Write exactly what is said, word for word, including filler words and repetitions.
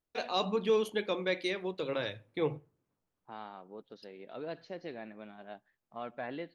अब जो उसने कमबैक किया है वो तगड़ा है, क्यों? हाँ वो तो सही है, अभी अच्छे अच्छे गाने बना रहा है। और पहले